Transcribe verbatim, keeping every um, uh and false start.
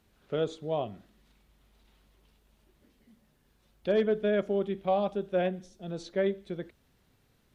Verse one. David therefore departed thence and escaped to the